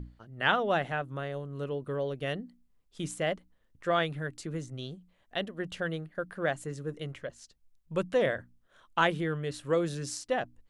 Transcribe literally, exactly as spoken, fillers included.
"Now I have my own little girl again," he said, drawing her to his knee and returning her caresses with interest. "But there, I hear Miss Rose's step